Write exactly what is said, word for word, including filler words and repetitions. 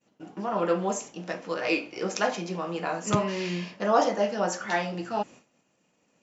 one of the most impactful like it was life changing for me lah so when I watch the entire film I was crying because